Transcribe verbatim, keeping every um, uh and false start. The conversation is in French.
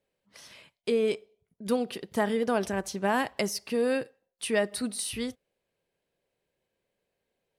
Et donc, t'es arrivé dans Alternativa. Est-ce que tu as tout de suite